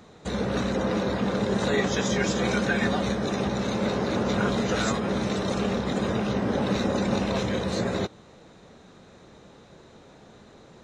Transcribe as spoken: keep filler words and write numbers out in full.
So it's just your single daily life?